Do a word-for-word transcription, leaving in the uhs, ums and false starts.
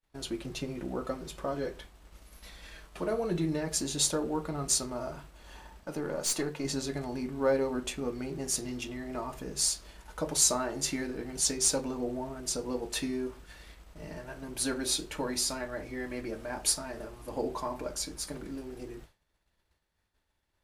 as we continue to work on this project. What I want to do next is just start working on some uh, other uh, staircases that are going to lead right over to a maintenance and engineering office. A couple signs here that are going to say sub-level one, sub-level two, and an observatory sign right here, maybe a map sign of the whole complex. It's going to be illuminated.